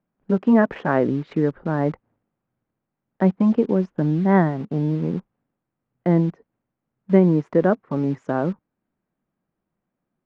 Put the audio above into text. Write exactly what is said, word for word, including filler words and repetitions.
Looking up shyly, she replied, "I think it was the man in you. And then you stood up for me so."